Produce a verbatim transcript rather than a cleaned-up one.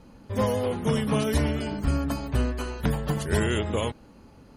vui mấy